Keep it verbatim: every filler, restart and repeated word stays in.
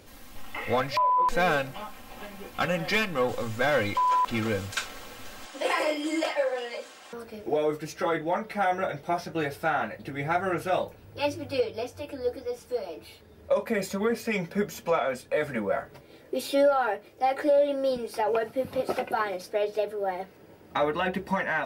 one fan, and in general a very room. Literally. Okay. Well, we've destroyed one camera and possibly a fan. Do we have a result? Yes, we do. Let's take a look at this footage. Okay, so we're seeing poop splatters everywhere. We sure are. That clearly means that when poop hits the fan, it spreads everywhere. I would like to point out